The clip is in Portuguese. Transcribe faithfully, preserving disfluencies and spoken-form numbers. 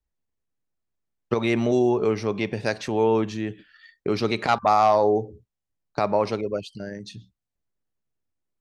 Joguei Mu, eu joguei Perfect World, eu joguei Cabal. Cabal eu joguei bastante.